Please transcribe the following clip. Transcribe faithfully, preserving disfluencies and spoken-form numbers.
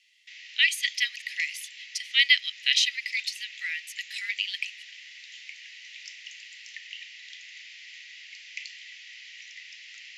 I sat down with Chris to find out what fashion recruiters and brands are currently looking for.